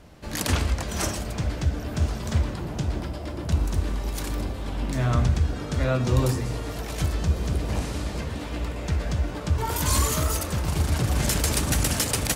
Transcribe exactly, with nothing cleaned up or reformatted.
Ja, era doze.